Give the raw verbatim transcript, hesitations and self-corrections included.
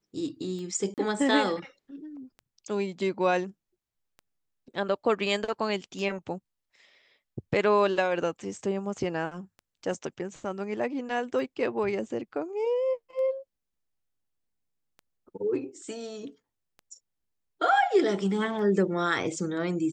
¿Y y usted cómo ha estado? Uy, yo igual, ando corriendo con el tiempo, pero la verdad sí estoy emocionada. Ya estoy pensando en el aguinaldo y qué voy a hacer con él. Uy, sí. Ay, el aguinaldo, ma, es una bendición.